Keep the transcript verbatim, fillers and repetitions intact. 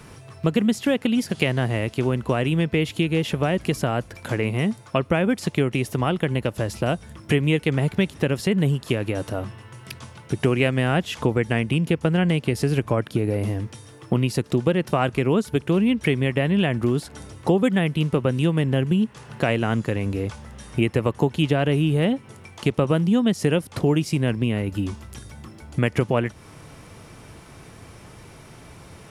मगर mister Achilles का कहना है कि वो इंक्वायरी में पेश किए गए शवायद के साथ खड़े हैं और प्राइवेट सिक्योरिटी इस्तेमाल करने का फैसला प्रीमियर के महकमे की तरफ से नहीं किया गया था। विक्टोरिया में आज कोविड नाइन्टीन के पंद्रह नए केसेस रिकॉर्ड किए गए हैं। उन्नीस अक्टूबर इतवार के रोज़ Victorian premiere Daniel Andrews Covid nineteen पाबंदियों में नरमी का ऐलान करेंगे। ये तवक्को की जा रही है कि पाबंदियों में सिर्फ थोड़ी सी नरमी आएगी। मेट्रोपॉलिटन